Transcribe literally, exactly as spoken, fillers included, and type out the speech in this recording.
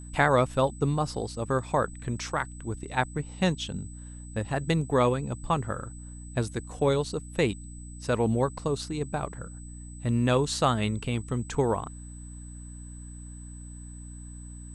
Kara felt the muscles of her heart contract with the apprehension that had been growing upon her as the coils of fate settled more closely about her, and no sign came from Turon.